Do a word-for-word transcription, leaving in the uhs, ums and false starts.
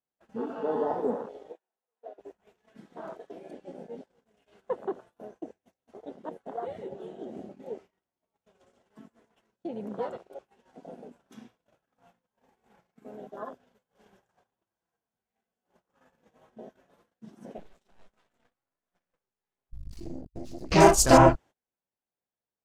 Can't even get it. Cat stop.